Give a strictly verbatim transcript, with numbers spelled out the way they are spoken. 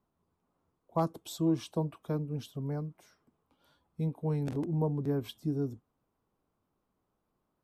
Quatro pessoas estão tocando instrumentos, incluindo uma mulher vestida de